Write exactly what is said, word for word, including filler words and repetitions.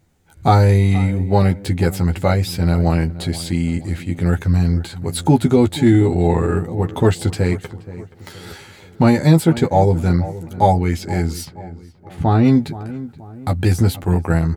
I wanted to get some advice, and I wanted to see if you can recommend what school to go to or what course to take. My answer to all of them always is find a business program